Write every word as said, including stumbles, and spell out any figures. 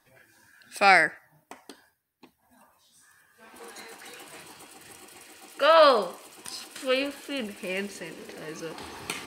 Fire. Go! Spray with hand sanitizer.